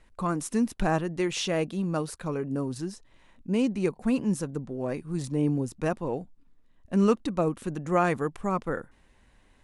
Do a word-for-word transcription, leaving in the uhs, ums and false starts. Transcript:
Constance patted their shaggy, mouse-colored noses, made the acquaintance of the boy, whose name was Beppo, and looked about for the driver proper.